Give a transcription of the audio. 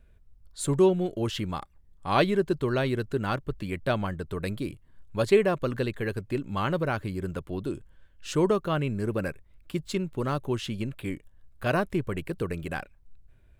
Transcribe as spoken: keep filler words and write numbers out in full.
Tsutomu ஓஷிமா ஆயிரத்து தொள்ளாயிரத்து நாற்பத்து எட்டாம் ஆண்டு தொடங்கி வசேடா பல்கலைக்கழகத்தில் மாணவராக இருந்தபோது, ஷோடோகானின் நிறுவனர் கிச்சின் புனாகோஷியின் கீழ் கராத்தே படிக்கத் தொடங்கினார்.